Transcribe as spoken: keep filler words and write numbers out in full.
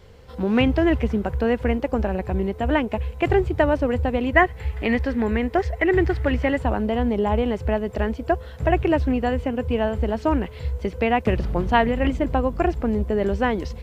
momento en el que se impactó de frente contra la camioneta blanca que transitaba sobre esta vialidad. En estos momentos, elementos policiales abanderan el área en la espera de tránsito para que las unidades sean retiradas de la zona. Se espera que el responsable realice el pago correspondiente de los daños.